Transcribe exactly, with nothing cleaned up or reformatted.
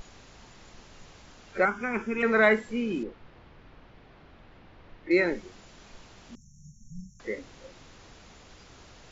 Какая хрен Россия? Пенза.